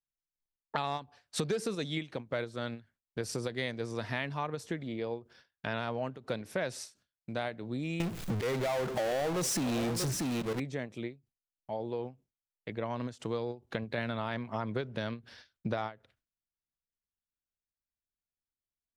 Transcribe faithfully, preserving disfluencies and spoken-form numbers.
Um, so this is a yield comparison. This is, again, this is a hand harvested yield. And I want to confess that we dig out all the seeds very gently, although agronomists will contend, and I'm, I'm with them, that